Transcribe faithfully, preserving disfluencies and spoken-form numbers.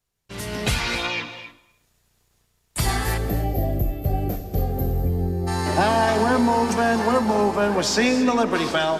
Ah, we're moving, we're moving. We're seeing the Liberty Bell.